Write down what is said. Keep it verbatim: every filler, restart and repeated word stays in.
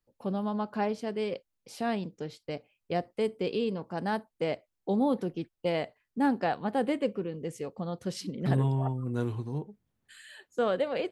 このまま会社で社員としてやってっていいのかなって思う時ってなんかまた出てくるんですよ、この年になると。なるほど。そうでもい